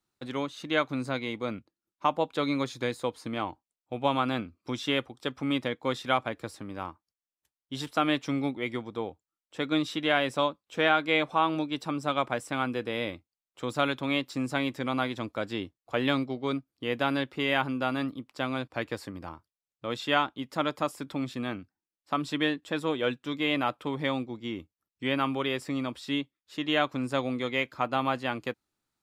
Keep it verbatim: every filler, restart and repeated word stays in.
가지로 시리아 군사 개입은 합법적인 것이 될 수 없으며 오바마는 부시의 복제품이 될 것이라 밝혔습니다. 이십삼 일 중국 외교부도 최근 시리아에서 최악의 화학무기 참사가 발생한 데 대해 조사를 통해 진상이 드러나기 전까지 관련국은 예단을 피해야 한다는 입장을 밝혔습니다. 러시아 이타르타스 통신은 삼십 일 최소 열두 개의 나토 회원국이 유엔 안보리의 승인 없이 시리아 군사 공격에 가담하지 않겠다고